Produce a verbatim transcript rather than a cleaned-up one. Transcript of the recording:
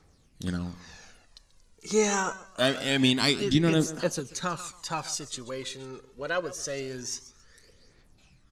You know. Yeah. I, I mean, I. It, do you know it's, what I'm, it's a tough, tough situation. What I would say is,